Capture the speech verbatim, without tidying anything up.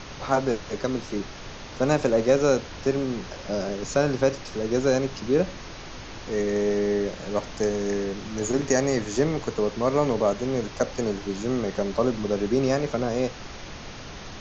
حابب اكمل فيه. فانا في الاجازه الترم آه، السنه اللي فاتت في الاجازه يعني الكبيره، آه، رحت آه، نزلت يعني في جيم كنت بتمرن، وبعدين الكابتن اللي في الجيم كان طالب مدربين يعني، فانا ايه